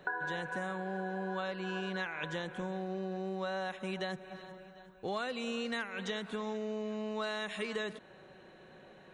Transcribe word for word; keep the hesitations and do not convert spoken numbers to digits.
ولي نعجة واحدة ولي نعجة واحدة